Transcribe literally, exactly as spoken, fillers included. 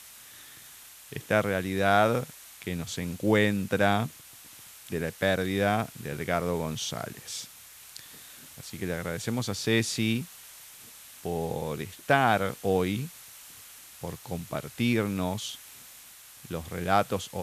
esta realidad que nos encuentra de la pérdida de Edgardo González. Así que le agradecemos a Ceci por estar hoy, por compartirnos los relatos